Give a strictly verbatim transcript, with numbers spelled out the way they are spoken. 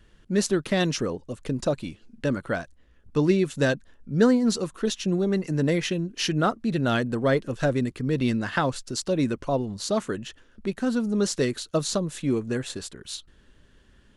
Mister Cantrill of Kentucky, Democrat, believed that millions of Christian women in the nation should not be denied the right of having a committee in the House to study the problem of suffrage because of the mistakes of some few of their sisters.